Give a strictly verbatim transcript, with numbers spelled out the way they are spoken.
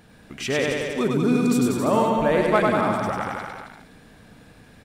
Ricochet would move to the wrong place by Mousetrap.